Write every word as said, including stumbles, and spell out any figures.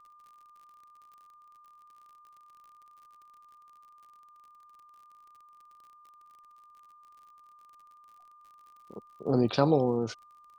Ouais, mais clairement, heu, j